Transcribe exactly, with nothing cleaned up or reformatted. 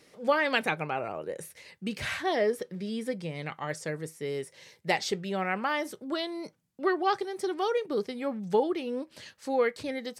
Why am I talking about all of this? Because these, again, are services that should be on our minds when we're walking into the voting booth and you're voting for candidates